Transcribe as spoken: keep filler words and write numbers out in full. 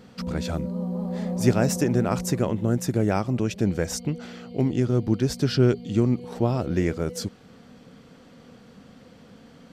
Sprechern. Sie reiste in den achtziger und neunziger Jahren durch den Westen, um ihre buddhistische Yun Hua-Lehre zu